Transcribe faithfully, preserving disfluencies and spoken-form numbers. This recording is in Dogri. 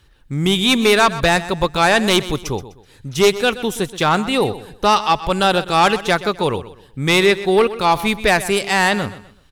मिगी मेरा बैंक बकाया नेईं पुच्छो। जेकर तुस चांह्दे ओ तां अपना रिकार्ड चैक्क करो। मेरे कोल काफी पैसे हैन।